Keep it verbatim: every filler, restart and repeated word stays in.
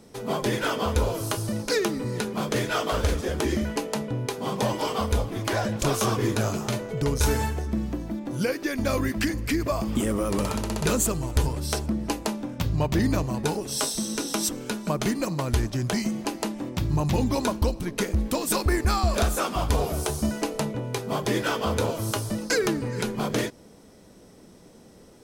Mabina mabos, mabina maletebi, mabongo makomplicated. Mabina, doze, legendary King Kiba. Yeah, baba. That's my boss. Mabina mabos, mabina malegendi, mabongo makomplicated. Tozobina. That's my boss. Mabina mabos.